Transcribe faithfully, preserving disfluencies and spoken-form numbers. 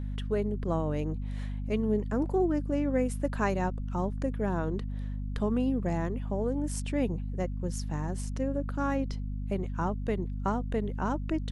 wind blowing, and when Uncle Wiggily raised the kite up off the ground, Tommy ran holding a string that was fast to the kite, and up and up and up it